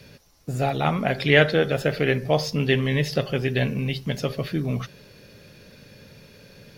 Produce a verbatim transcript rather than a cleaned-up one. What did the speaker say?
Salam erklärte, dass er für den Posten den Ministerpräsidenten nicht mehr zur Verfügung steht.